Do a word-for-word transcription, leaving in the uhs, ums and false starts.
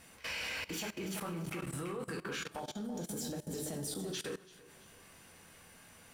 Ich habe nicht von Gewürge gesprochen, das ist vielleicht ein bisschen zugespitzt.